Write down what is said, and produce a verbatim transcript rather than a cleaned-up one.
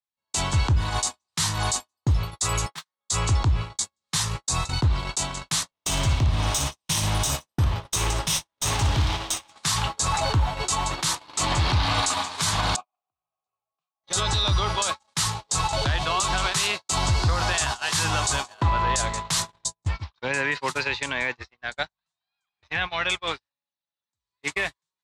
चलो चलो good boy भाई डॉग्स हमें नहीं छोड़ते हैं आई जस्ट लव देम मजा ही आ गया गाइस अभी फोटो सेशन होएगा जसीना का जसीना मॉडल पोज ठीक है